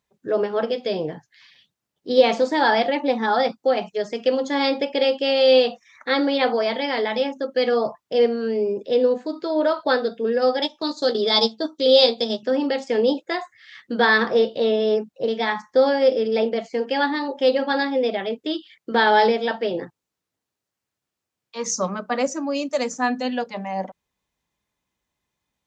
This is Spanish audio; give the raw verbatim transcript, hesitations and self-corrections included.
lo mejor que tengas. Y eso se va a ver reflejado después. Yo sé que mucha gente cree que, ah, mira, voy a regalar esto, pero en, en un futuro, cuando tú logres consolidar estos clientes, estos inversionistas, va, eh, eh, el gasto, eh, la inversión que, vas a- que ellos van a generar en ti va a valer la pena. Eso, me parece muy interesante lo que me